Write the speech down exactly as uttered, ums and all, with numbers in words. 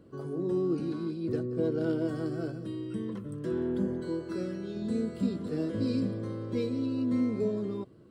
恋だからどこかに行きたいリンゴの